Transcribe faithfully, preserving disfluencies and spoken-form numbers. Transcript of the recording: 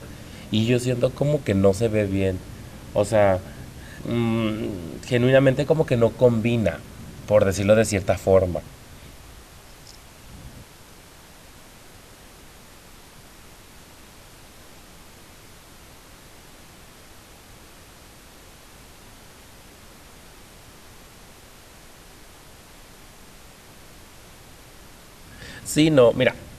Y yo siento como que no se ve bien. O sea, mmm, genuinamente como que no combina, por decirlo de cierta forma. Sí, no, mira.